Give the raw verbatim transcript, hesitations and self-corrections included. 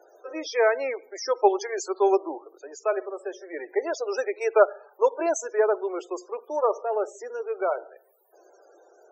Видите, они еще получили Святого Духа, то есть они стали по-настоящему верить. Конечно, нужны какие-то, но в принципе, я так думаю, что структура стала синагогальной.